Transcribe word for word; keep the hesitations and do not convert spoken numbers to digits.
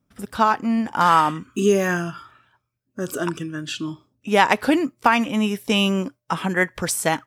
the cotton. Um, yeah, that's unconventional. Yeah, I couldn't find anything one hundred percent